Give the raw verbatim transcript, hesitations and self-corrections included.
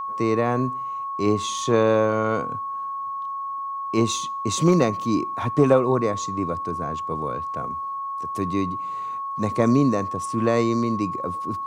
téren, és, és, és mindenki, hát például óriási divatozásban voltam. Tehát, hogy, hogy nekem mindent a szüleim mindig